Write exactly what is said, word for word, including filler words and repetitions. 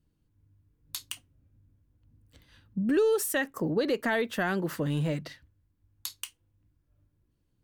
Blue circle wey dey carry triangle for im head.